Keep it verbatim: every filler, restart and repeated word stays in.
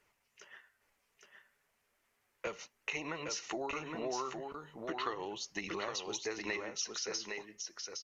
Of Cayman's four more patrols, the last was designated successful.